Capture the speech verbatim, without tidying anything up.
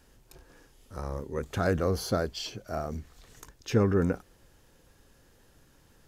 uh, with titles such um, Children